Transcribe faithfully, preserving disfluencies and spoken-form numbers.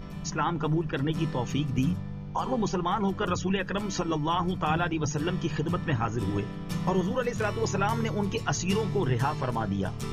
इस्लाम कबूल करने की तौफीक दी और वो मुसलमान होकर रसूल अकरम सल्लल्लाहु ताला अलैहि वसल्लम की खिदमत में हाजिर हुए और हुजूर अलैहिस्सलातु वस्सलाम ने उनके असीरों को रिहा फरमा दिया।